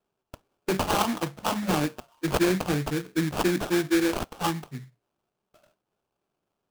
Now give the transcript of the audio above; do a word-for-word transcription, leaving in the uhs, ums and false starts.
The town of Palm Heights is located in Central Village County.